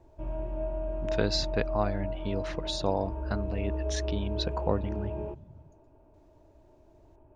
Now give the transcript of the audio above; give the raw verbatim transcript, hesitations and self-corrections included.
This the Iron Heel foresaw, and laid its schemes accordingly.